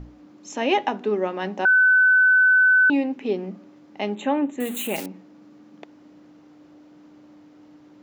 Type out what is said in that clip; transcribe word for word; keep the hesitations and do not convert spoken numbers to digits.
Syed Abdulrahman Taha, Yuen Pin, and Chong Tze Chien.